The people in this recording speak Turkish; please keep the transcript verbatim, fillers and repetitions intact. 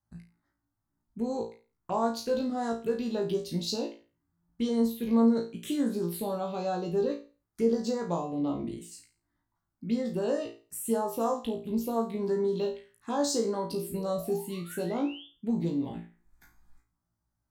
Bu ağaçların hayatlarıyla geçmişe, bir enstrümanı iki yüz yıl sonra hayal ederek geleceğe bağlanan bir iş. Bir de siyasal, toplumsal gündemiyle her şeyin ortasından sesi yükselen bugün var.